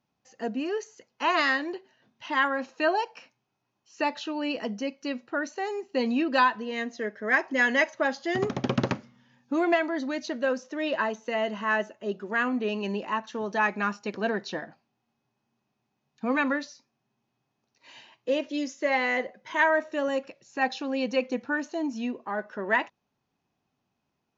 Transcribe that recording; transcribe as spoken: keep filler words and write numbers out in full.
abuse and paraphilic, sexually addictive persons, then you got the answer correct. Now, next question. Who remembers which of those three I said has a grounding in the actual diagnostic literature? Who remembers? If you said paraphilic, sexually addicted persons, you are correct.